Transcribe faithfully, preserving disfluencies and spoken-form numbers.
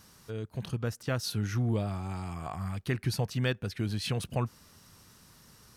euh, contre Bastia se joue à, à quelques centimètres, parce que si on se prend le